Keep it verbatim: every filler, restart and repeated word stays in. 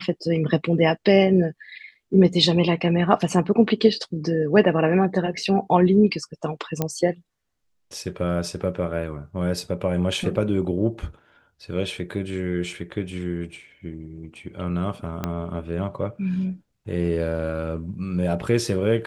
fait, il me répondait à peine, il mettait jamais la caméra. Enfin, c'est un peu compliqué, je trouve, de, ouais, d'avoir la même interaction en ligne que ce que tu as en présentiel. C'est pas, c'est pas pareil, ouais. Ouais, c'est pas pareil. Moi, je fais Mm. pas de groupe. C'est vrai, je fais que du, je fais que du, du, du un à un, enfin un un v un, quoi. Mhm. Et euh, mais après, c'est vrai